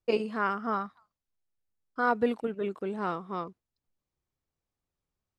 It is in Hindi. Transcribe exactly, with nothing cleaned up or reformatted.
यही, हाँ हाँ। हाँ बिल्कुल बिल्कुल, हाँ हाँ।